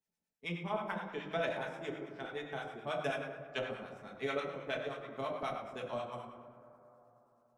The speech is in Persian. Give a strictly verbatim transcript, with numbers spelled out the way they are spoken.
اینها پنجکشور اصلی فروشنده تسلیحات در جهان هستند: ایالات متحده آمریکا، فرانسه، آلمان.